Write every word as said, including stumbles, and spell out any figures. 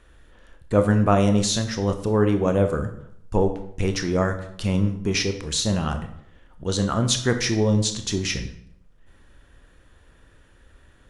Governed by any central authority whatever, pope, patriarch, king, bishop, or synod, was an unscriptural institution.